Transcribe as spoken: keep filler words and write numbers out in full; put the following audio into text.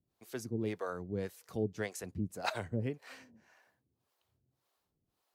physical labor with cold drinks and pizza, right?